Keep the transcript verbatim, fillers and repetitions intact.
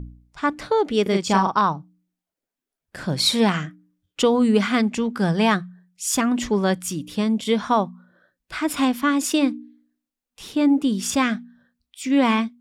他特别的骄傲。可是啊，周瑜和诸葛亮相处了几天之后，他才发现天底下居然